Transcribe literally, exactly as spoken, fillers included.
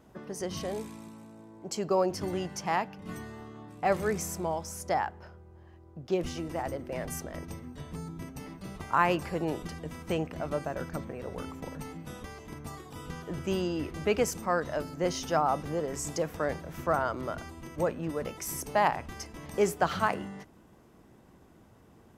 position to going to lead tech, every small step gives you that advancement. I couldn't think of a better company to work for. The biggest part of this job that is different from what you would expect is the height.